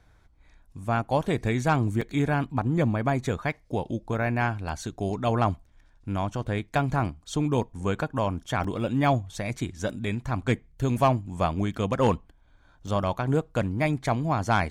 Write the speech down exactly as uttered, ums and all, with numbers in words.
Và có thể thấy rằng việc Iran bắn nhầm máy bay chở khách của Ukraine là sự cố đau lòng. Nó cho thấy căng thẳng, xung đột với các đòn trả đũa lẫn nhau sẽ chỉ dẫn đến thảm kịch, thương vong và nguy cơ bất ổn. Do đó các nước cần nhanh chóng hòa giải